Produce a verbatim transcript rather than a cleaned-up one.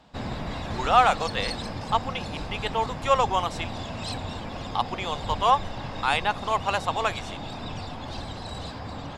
ঘূৰাৰ আগতে আপুনি ইণ্ডিকেটৰটো কিয় লগোৱা নাছিল? আপুনি অন্ততঃ আইনাখনৰ ফালে চাব লাগিছিল।